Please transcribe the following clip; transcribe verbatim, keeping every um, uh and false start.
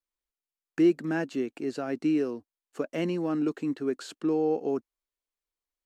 Big Magic is ideal for anyone looking to explore or